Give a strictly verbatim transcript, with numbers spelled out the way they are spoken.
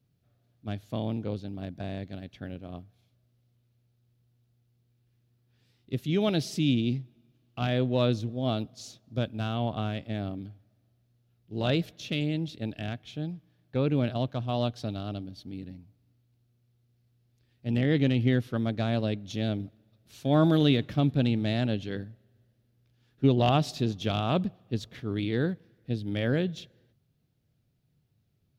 My phone goes in my bag and I turn it off. If you want to see, I was once, but now I am, life change in action, go to an Alcoholics Anonymous meeting. And there you're going to hear from a guy like Jim, formerly a company manager, who lost his job, his career, his marriage,